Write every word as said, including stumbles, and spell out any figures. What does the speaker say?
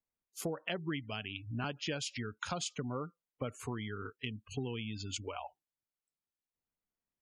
for everybody, not just your customer, but for your employees as well.